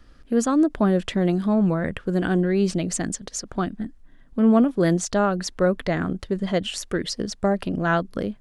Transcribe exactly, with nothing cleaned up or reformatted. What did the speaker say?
He was on the point of turning homeward with an unreasoning sense of disappointment, when one of Lynn's dogs broke down through the hedge of spruces, barking loudly.